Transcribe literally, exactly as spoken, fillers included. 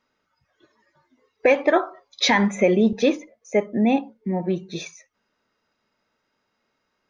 Petro ŝanceliĝis, sed ne moviĝis.